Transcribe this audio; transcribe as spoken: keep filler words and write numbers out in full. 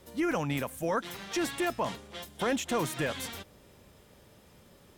You don't need a fork, just dip them. French toast dips.